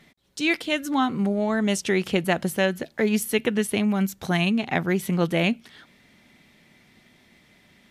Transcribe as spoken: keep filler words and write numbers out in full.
Do your kids want more Mystery Kids episodes? Are you sick of the same ones playing every single day?